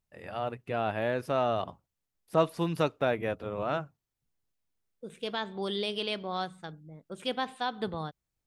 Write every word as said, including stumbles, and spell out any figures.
यार क्या है ऐसा, सब सुन सकता है क्या तेरे को, हाँ? उसके पास बोलने के लिए बहुत शब्द हैं, उसके पास शब्द बहुत।